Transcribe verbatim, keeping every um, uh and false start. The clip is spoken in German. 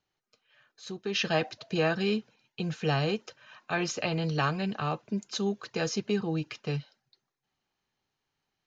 So beschreibt Perry "In Flight" als einen langen Atemzug, der sie beruhigte.